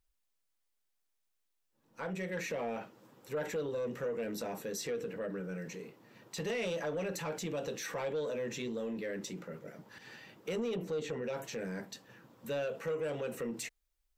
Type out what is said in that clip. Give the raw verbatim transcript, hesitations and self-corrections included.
I'm Jigar Shah, Director of the Loan Programs Office here at the Department of Energy. Today, I want to talk to you about the Tribal Energy Loan Guarantee Program. In the Inflation Reduction Act, the program went from two